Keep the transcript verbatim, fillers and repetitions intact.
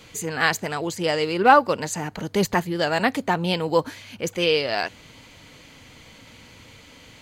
en la Aste Nagusia de Bilbao, con esa protesta ciudadana que también hubo este